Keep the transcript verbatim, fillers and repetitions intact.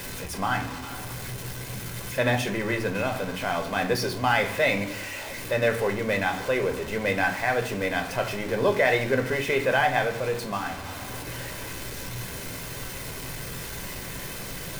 It's mine. And that should be reason enough in the child's mind. This is my thing, and therefore you may not play with it. You may not have it. You may not touch it. You can look at it. You can appreciate that I have it, but it's mine.